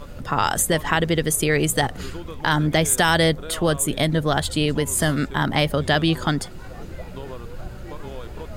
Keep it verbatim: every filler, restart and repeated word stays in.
past. They've had a bit of a series that um, they started towards the end of last year with some um, A F L W content.